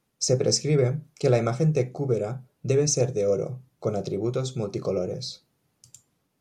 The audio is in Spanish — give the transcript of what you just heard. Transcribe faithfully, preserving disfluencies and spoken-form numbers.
Se prescribe que la imagen de Kúbera debe ser de oro, con atributos multicolores.